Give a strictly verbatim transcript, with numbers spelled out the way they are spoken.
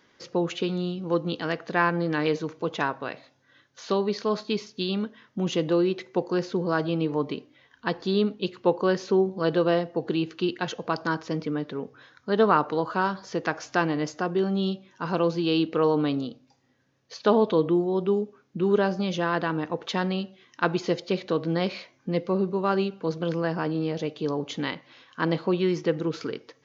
spouštění vodní elektrárny na jezu v Počáplech. V souvislosti s tím může dojít k poklesu hladiny vody a tím i k poklesu ledové pokrývky až o patnáct centimetrů. Ledová plocha se tak stane nestabilní a hrozí její prolomení. Z tohoto důvodu důrazně žádáme občany, aby se v těchto dnech nepohybovali po zmrzlé hladině řeky Loučné a nechodili zde bruslit.